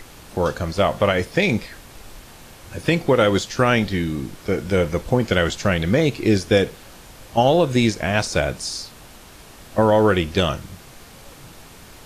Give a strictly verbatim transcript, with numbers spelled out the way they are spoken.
before it comes out. But I think, I think what I was trying to, the, the, the point that I was trying to make is that all of these assets are already done.